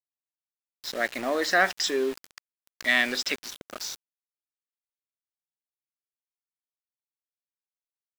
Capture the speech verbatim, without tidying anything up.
So I can always have two. And let's take this with us.